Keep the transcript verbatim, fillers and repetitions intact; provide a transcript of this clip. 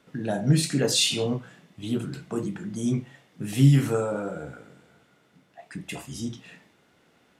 la musculation, vive le bodybuilding, vive euh, la culture physique.